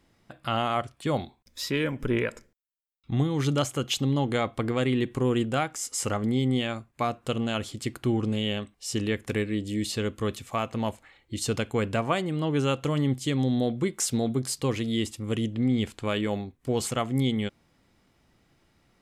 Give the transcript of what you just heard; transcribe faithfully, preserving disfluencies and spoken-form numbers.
Артём. Всем привет. Мы уже достаточно много поговорили про Redux, сравнения, паттерны архитектурные, селекторы, редюсеры против атомов и все такое. Давай немного затронем тему MobX. MobX тоже есть в README в твоем по сравнению.